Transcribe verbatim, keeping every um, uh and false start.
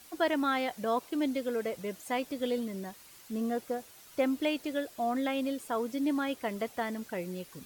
പരമായ ഡോക്യുമെന്റുകളുടെ വെബ്സൈറ്റുകളിൽ നിന്ന് നിങ്ങൾക്ക് ടെംപ്ലേറ്റുകൾ ഓൺലൈനിൽ സൗജന്യമായി കണ്ടെത്താനും കഴിഞ്ഞേക്കും.